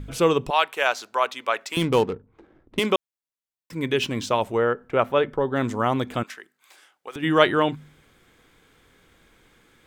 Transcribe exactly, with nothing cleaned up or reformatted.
episode of the podcast is brought to you by Team Builder. Team Builder is conditioning software to athletic programs around the country. Whether you write your own